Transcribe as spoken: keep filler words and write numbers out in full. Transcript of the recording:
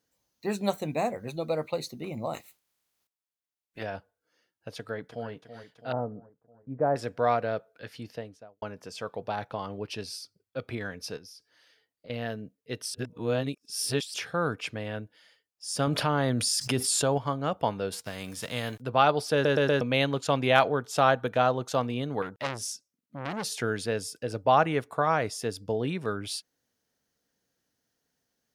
there's nothing better. There's no better place to be in life. Yeah, that's a great point. Um, you guys have brought up a few things I wanted to circle back on, which is appearances. And it's when church, man, sometimes gets so hung up on those things. And the Bible says that a man looks on the outward side, but God looks on the inward. As ministers, as as a body of Christ, as believers,